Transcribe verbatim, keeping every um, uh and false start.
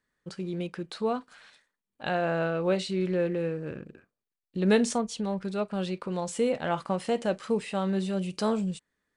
entre guillemets que toi. Heu, ouais, j'ai eu le le le même sentiment que toi quand j'ai commencé, alors qu'en fait, après, au fur et à mesure du temps, je me suis